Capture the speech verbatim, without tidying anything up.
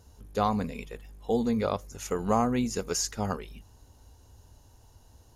dominated, holding off the Ferraris of Ascari.